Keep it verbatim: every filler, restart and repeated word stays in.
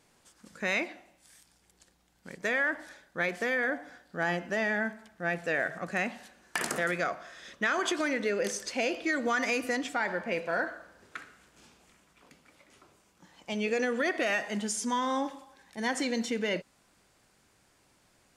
Okay, right there, right there, right there, right there, okay? There we go. Now what you're going to do is take your one eighth inch fiber paper and you're going to rip it into small, and that's even too big.